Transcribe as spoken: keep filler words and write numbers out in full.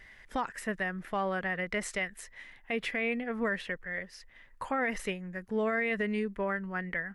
Flocks of them followed at a distance, a train of worshippers, chorusing the glory of the newborn wonder.